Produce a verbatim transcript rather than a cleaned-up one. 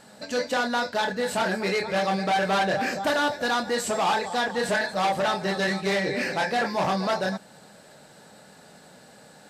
जो चाला करते सन मेरे पैगंबर वाल तरह तरह के सवाल करते सन काफरां दे जरिए। अगर मुहम्मद